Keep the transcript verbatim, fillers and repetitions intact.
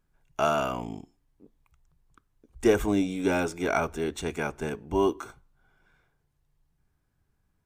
Um, definitely, you guys get out there, check out that book.